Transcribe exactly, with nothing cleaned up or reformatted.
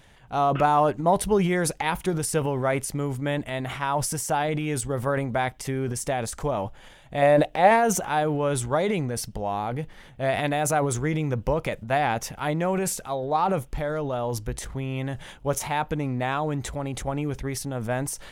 uh, about multiple years after the civil rights movement and how society is reverting back to the status quo. And as I was writing this blog, and as I was reading the book at that, I noticed a lot of parallels between what's happening now in twenty twenty with recent events